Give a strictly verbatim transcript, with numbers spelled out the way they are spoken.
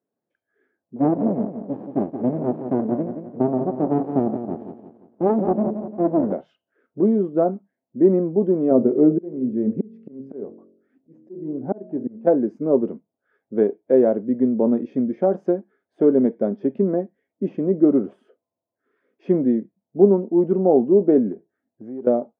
Gördün mü? İşte benim askerlerim bana ne kadar sadıktır. Öldürün, ölürler. Bu yüzden benim bu dünyada öldüremeyeceğim hiç kimse yok. İstediğim herkesin kellesini alırım. Ve eğer bir gün bana işin düşerse söylemekten çekinme, işini görürüz. Şimdi bunun uydurma olduğu belli. Zira